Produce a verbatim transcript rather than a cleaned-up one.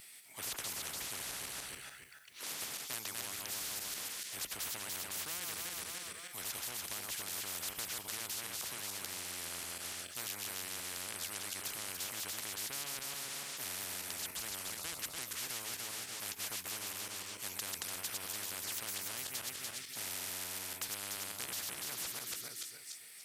what's coming up here. Andy Warhol is performing on Friday with a whole bunch of uh, special guests, including the uh, legendary uh, Israeli guitarist Yuda Keisel, and playing on a big, big show at Kabul in downtown Tel Aviv. That's Friday night, and uh, that's, that's, that's, that's